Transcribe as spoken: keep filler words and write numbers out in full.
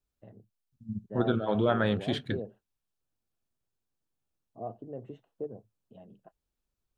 يعني المفروض ده الموضوع ما يعني يمشيش كده. الانفير. اه اكيد ما يمشيش كده يعني.